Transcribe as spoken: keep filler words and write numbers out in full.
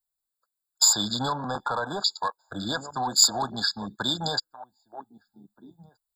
Соединенное Королевство приветствует сегодняшние прения